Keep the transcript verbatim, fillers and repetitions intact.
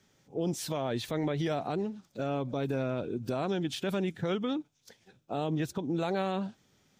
Und zwar, ich fange mal hier an, äh, bei der Dame mit Stefanie Kölbel. Ähm, jetzt kommt ein langer